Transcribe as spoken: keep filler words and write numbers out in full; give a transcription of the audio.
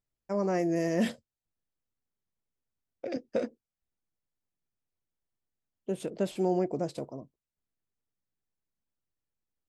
合わないね。どうしよう。私ももう一個出しちゃおうかな。